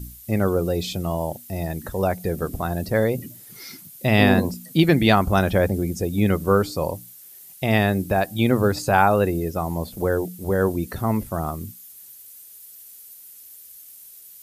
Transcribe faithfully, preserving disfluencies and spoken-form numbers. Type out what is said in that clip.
interrelational and collective or planetary. And even beyond planetary, I think we could say universal. And that universality is almost where where we come from.